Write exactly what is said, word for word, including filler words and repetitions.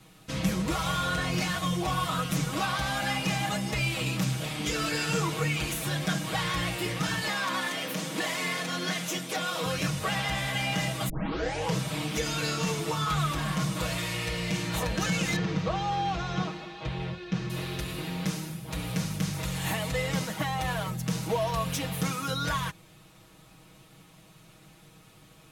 Through the light.